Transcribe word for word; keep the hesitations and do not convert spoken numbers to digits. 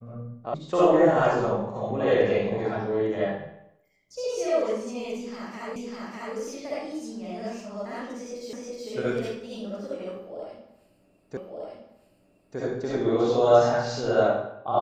啊，周边还有这种恐怖类的电影会看多一点。这些我的经验记卡卡记卡卡，尤其是在一几年的时候，当时这些这些悬疑类电影都特别火哎。对，对，就比如说像是啊